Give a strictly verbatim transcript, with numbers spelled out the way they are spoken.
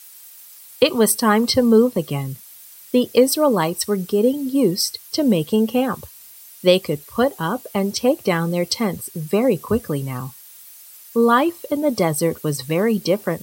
It was time to move again. The Israelites were getting used to making camp. They could put up and take down their tents very quickly now. Life in the desert was very different